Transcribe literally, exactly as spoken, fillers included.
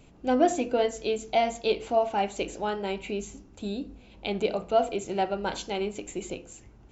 Number sequence is S eight four five six one nine three T and Date of birth is eleven March nineteen sixty six